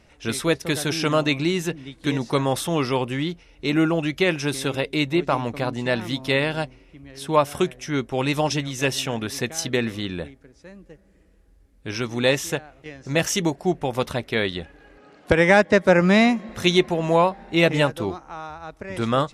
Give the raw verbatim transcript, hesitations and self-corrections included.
Je souhaite que ce chemin d'église que nous commençons aujourd'hui et le long duquel je serai aidé par mon cardinal vicaire soit fructueux pour l'évangélisation de cette si belle ville. Je vous laisse. Merci beaucoup pour votre accueil. Priez pour moi et à bientôt. Demain,